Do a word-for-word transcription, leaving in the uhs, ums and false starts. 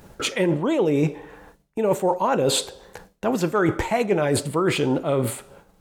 And really, you know, if we're honest, that was a very paganized version of